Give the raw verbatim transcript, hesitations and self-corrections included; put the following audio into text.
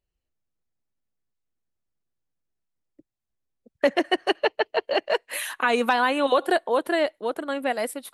Aí vai lá em outra, outra, outra não envelhece, eu te